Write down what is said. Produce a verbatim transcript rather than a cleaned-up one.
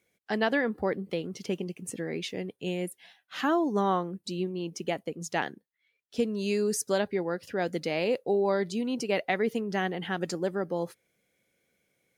Another important thing to take into consideration is how long do you need to get things done? Can you split up your work throughout the day, or do you need to get everything done and have a deliverable